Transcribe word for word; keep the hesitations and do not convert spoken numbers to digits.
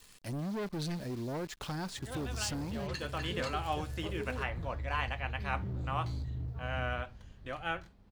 And you represent a large class who feel the same. เดี๋ยวเดี๋ยวตอนนี้เดี๋ยวเราเอาซีนอื่นมาถ่ายก่อนก็ได้แล้วกันนะครับเนาะเออเดี๋ยว